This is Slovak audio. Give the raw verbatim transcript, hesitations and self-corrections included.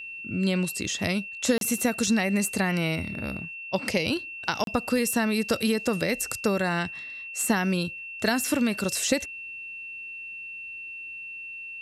nemusíš, hej. Čo je síce akože na jednej strane uh, OK a opakuje sa mi, je to, je to vec, ktorá sa mi transformuje kroz všetky